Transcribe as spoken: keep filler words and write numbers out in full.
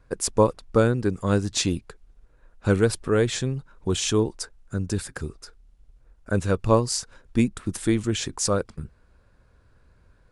A spot burned in either cheek. Her respiration was short and difficult, and her pulse beat with feverish excitement.